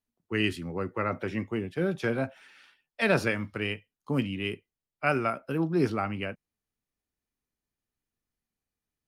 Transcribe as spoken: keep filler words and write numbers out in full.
poi il quarantacinquesimo, eccetera, eccetera, era sempre, come dire, alla Repubblica Islamica